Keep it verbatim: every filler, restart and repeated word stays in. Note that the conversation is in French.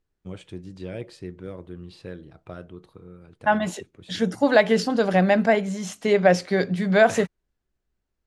Moi, je te dis direct, c'est beurre, demi-sel. Il n'y a pas d'autre euh, Non, mais c'est- alternative je possible. trouve la question devrait même pas exister parce que du beurre, c'est